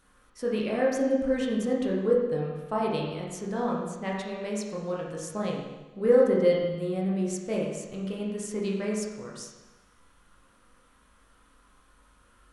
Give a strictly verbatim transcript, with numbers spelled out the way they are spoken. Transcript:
So the Arabs and the Persians entered with them, fighting, and Sidon, snatching a mace from one of the slain, wielded it in the enemy's face and gained the city racecourse.